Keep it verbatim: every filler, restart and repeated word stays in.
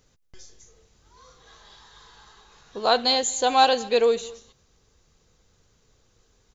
ладно я сама разберусь